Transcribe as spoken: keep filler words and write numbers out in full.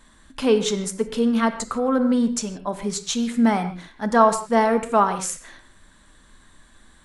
occasions the king had to call a meeting of his chief men and ask their advice.